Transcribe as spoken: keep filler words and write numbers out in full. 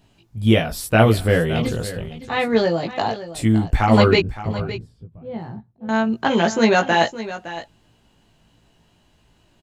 Yes, that was yes, very that interesting. Was very I really like that. Really like Two that. powered, like big, powered. Like big, yeah. Um, I don't know something about that. Something about that.